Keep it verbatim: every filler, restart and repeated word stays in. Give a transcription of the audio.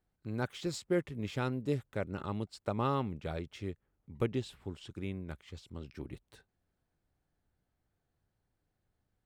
نقشَس پٮ۪ٹھ نشان دہ کرنہٕ آمٕژ تمام جایہِ چھِ بٔڑِس فُل سکرین نقشَس منٛز جوڑِتھ ۔